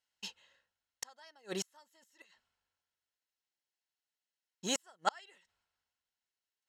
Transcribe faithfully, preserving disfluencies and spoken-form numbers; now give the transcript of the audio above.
ただいまより参戦する。いざ参る。